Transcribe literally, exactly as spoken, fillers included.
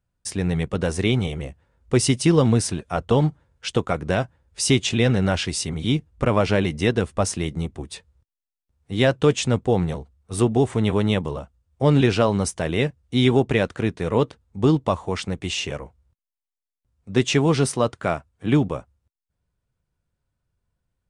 мысленными подозрениями, посетила мысль о том, что когда все члены нашей семьи провожали деда в последний путь. Я точно помнил, зубов у него не было, он лежал на столе, и его приоткрытый рот был похож на пещеру. Да чего же сладка, Люба?